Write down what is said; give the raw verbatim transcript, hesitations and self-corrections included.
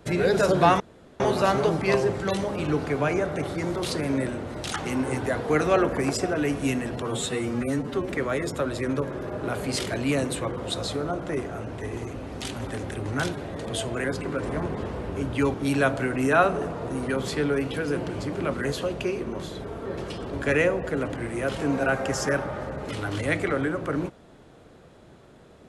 Mientras vamos dando pies de plomo y lo que vaya tejiéndose en el, en, de acuerdo a lo que dice la ley y en el procedimiento que vaya estableciendo la Fiscalía en su acusación ante, ante, ante el tribunal, pues sobre eso que platicamos. Y, yo, y la prioridad, y yo sí lo he dicho desde el principio, la prioridad, eso hay que irnos. Creo que la prioridad tendrá que ser, en la medida que la ley lo permite,